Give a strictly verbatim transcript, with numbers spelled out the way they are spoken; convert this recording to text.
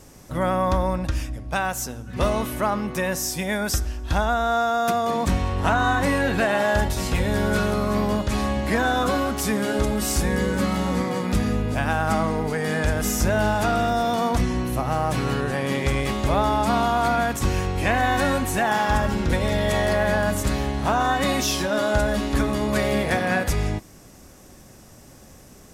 Grown impossible from disuse. How I let you go too soon. Now we're so far apart. Can't admit I should quit.